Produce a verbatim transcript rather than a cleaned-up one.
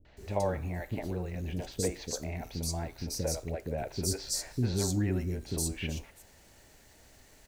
guitar in here. I can't really, and there's no space for amps and mics and setup like that. So this this is a really good solution.